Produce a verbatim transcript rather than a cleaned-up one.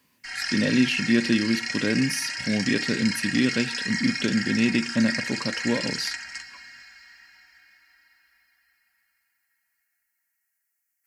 Spinelli studierte Jurisprudenz, promovierte im Zivilrecht und übte in Venedig eine Advokatur aus.